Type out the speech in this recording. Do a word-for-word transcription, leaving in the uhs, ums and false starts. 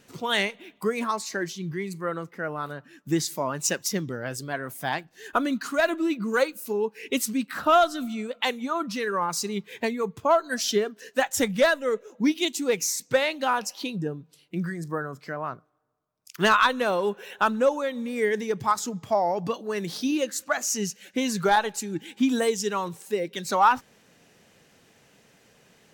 plant Greenhouse Church in Greensboro, North Carolina this fall, in September, as a matter of fact. I'm incredibly grateful. It's because of you and your generosity and your partnership that together we get to expand God's kingdom in Greensboro, North Carolina. Now, I know I'm nowhere near the Apostle Paul, but when he expresses his gratitude, he lays it on thick. And so I